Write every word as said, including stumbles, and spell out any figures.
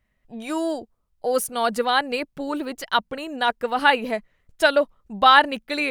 You! ਉਸ ਨੌਜਵਾਨ ਨੇ ਪੂਲ ਵਿੱਚ ਆਪਣੀ ਨੱਕ ਵਹਾਈ ਹੈ। ਚੱਲੋਬਾਹਰ ਨਿਕਲੀਏ।